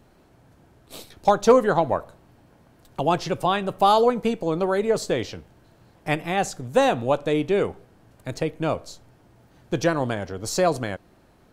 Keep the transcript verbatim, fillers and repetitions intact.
Part two of your homework. I want you to find the following people in the radio station and ask them what they do and take notes. The general manager, the sales manager,